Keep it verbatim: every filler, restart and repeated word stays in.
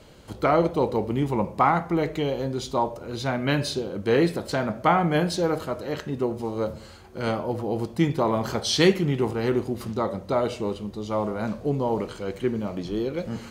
getuigen dat op in ieder geval een paar plekken in de stad zijn mensen bezig. Dat zijn een paar mensen, dat gaat echt niet over, uh, over, over tientallen. En het gaat zeker niet over de hele groep van dak- en thuislozen, want dan zouden we hen onnodig uh, criminaliseren.